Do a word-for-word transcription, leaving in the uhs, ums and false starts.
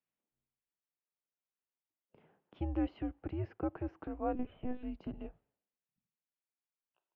киндер сюрприз как раскрывали все жители